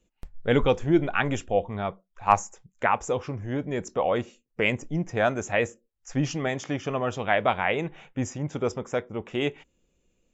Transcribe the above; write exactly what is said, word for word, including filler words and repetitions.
Weil du gerade Hürden angesprochen hast, gab es auch schon Hürden jetzt bei euch Bands intern, das heißt zwischenmenschlich schon einmal so Reibereien, bis hin zu, dass man gesagt hat, okay,